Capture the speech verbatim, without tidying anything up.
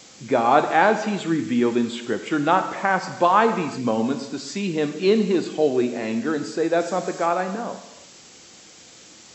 God, as he's revealed in Scripture, not pass by these moments to see him in his holy anger and say, that's not the God I know.